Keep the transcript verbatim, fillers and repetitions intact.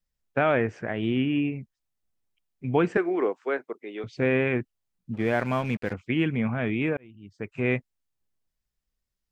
¿sabes? Ahí voy seguro, pues, porque yo sé, yo he armado mi perfil, mi hoja de vida y sé que